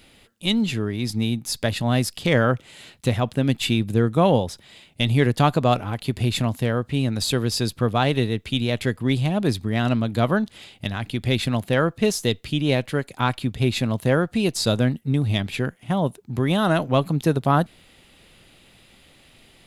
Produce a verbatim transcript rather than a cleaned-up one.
Injuries need specialized care to help them achieve their goals. And here to talk about occupational therapy and the services provided at Pediatric Rehab is Brianna McGovern, an occupational therapist at Pediatric Occupational Therapy at Southern New Hampshire Health. Brianna, welcome to the pod.